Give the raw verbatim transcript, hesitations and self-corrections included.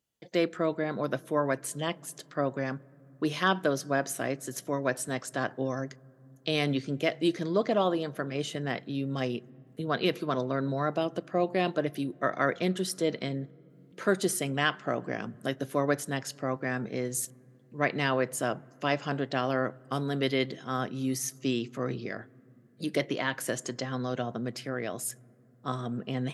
Day program or the For What's Next program, we have those websites. It's for what's next dot org, and you can get you can look at all the information that you might you want if you want to learn more about the program. But if you are, are interested in purchasing that program, like the For What's Next program is right now, it's a five hundred dollars unlimited uh, use fee for a year. You get the access to download all the materials um, and the